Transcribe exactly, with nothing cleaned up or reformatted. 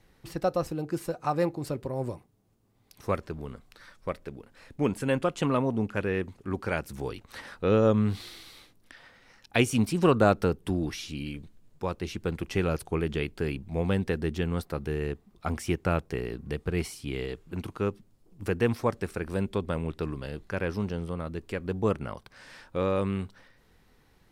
setat astfel încât să avem cum să-l promovăm. Foarte bună, foarte bună. Bun, să ne întoarcem la modul în care lucrați voi. Um, ai simțit vreodată tu și poate și pentru ceilalți colegi ai tăi momente de genul ăsta de anxietate, depresie, pentru că vedem foarte frecvent tot mai multă lume care ajunge în zona de chiar de burnout. Um,